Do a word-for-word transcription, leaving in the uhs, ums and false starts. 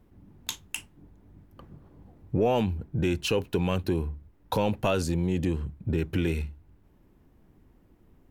Worm dey chop tomato come pass the middle dey play.